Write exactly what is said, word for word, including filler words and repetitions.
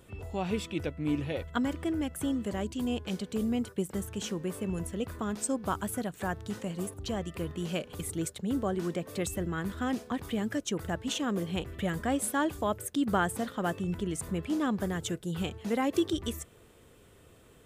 ख्वाहिश की तकमील है। अमेरिकन मैगजीन वैरायटी ने एंटरटेनमेंट बिजनेस के शोबे से मुंसलिक पाँच सौ बासर अफराद की फहरिस्त जारी कर दी है। इस लिस्ट में बॉलीवुड एक्टर सलमान खान और प्रियंका चोपड़ा भी शामिल हैं। प्रियंका इस साल फोर्ब्स की बासर खवातीन की लिस्ट में भी नाम बना चुकी हैं। वैरायटी की इस